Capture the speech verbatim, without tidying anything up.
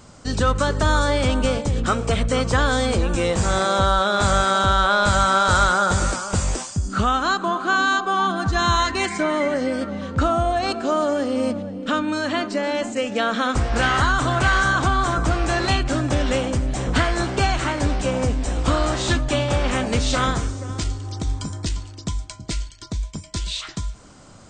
जो बताएंगे हम कहते जाएंगे हाँ, ख्वाबों ख्वाबों जागे सोए खोए खोए हम हैं जैसे यहाँ, राहों राहों धुंधले धुंधले हल्के हल्के होश के हैं निशान।